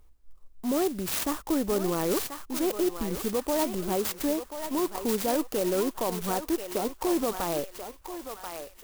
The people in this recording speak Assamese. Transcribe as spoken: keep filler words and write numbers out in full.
মই বিশ্বাস কৰিব নোৱাৰো যে এই পিন্ধিব পৰা ডিভাইচটোৱে মোৰ খোজ আৰু কেলৰি কম হোৱাটো ট্ৰেক কৰিব পাৰে।